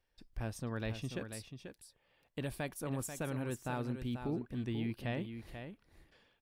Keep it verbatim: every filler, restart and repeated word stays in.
personal relationships. Personal relationships. It affects almost seven hundred thousand people in the U K.